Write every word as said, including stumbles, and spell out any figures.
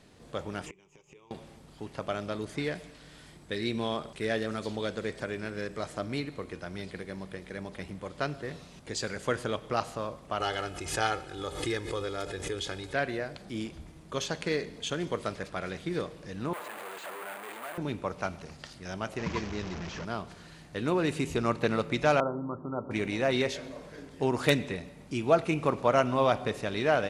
pues una financiación justa para Andalucía. Pedimos que haya una convocatoria extraordinaria de plazas M I R, porque también creemos que, creemos que es importante, que se refuercen los plazos para garantizar los tiempos de la atención sanitaria y cosas que son importantes para el ejido. El nuevo centro de salud es muy importante y además tiene que ir bien dimensionado. El nuevo edificio norte en el hospital ahora mismo es una prioridad y es urgente, igual que incorporar nuevas especialidades.